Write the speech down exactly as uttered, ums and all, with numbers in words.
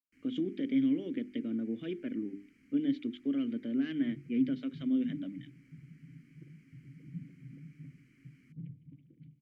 Kas uute tehnoloogiatega nagu Hyperloop õnnestuks korraldada Lääne- ja Ida-Saksamaa ühendamine?